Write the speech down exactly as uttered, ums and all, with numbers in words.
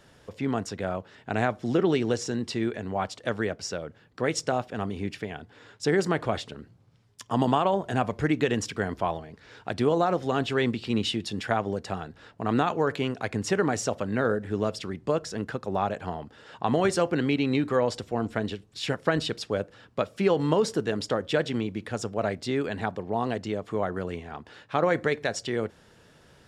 a few months ago, and I have literally listened to and watched every episode. Great stuff, and I'm a huge fan. So here's my question. I'm a model and have a pretty good Instagram following. I do a lot of lingerie and bikini shoots and travel a ton. When I'm not working, I consider myself a nerd who loves to read books and cook a lot at home. I'm always open to meeting new girls to form friendship, friendships with, but feel most of them start judging me because of what I do and have the wrong idea of who I really am. How do I break that stereotype?